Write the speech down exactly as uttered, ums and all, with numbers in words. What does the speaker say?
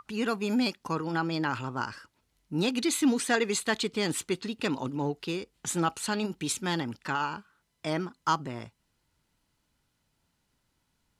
papírovými korunami na hlavách. Někdy si museli vystačit jen s pytlíkem od mouky s napsaným písmenem K, M a B.